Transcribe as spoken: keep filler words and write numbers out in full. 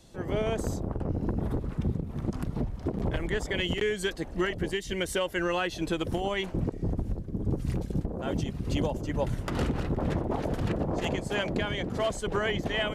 Reverse. And I'm just going to use it to reposition myself in relation to the buoy. No, jib, jib off, jib off. So you can see I'm coming across the breeze now.